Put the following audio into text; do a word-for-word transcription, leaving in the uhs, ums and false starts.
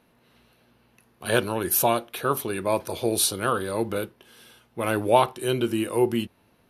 I hadn't really thought carefully about the whole scenario, but when I walked into the O B